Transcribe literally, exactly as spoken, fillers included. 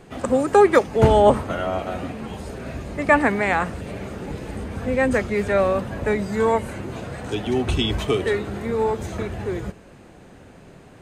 好多肉喎。係啊。呢間係咩啊？呢間就叫做 The York。The U K Food。The U K Food。